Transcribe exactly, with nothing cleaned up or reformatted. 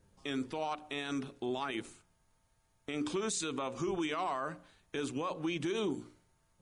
in thought and life. Inclusive of who we are is what we do.